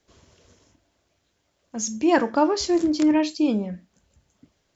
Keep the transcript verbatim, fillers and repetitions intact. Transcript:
сбер у кого сегодня день рождения